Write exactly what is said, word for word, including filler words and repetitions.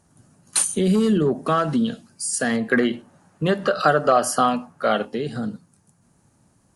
ਇਹ ਲੋਕਾਂ ਦੀਆਂ ਸੈਂਕੜੇ ਨਿੱਤ ਅਰਦਾਸਾਂ ਕਰਦੇ ਹਨ